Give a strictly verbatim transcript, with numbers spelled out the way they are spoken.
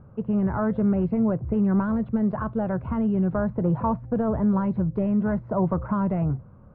Taking an urgent meeting with senior management at Letterkenny University Hospital in light of dangerous overcrowding.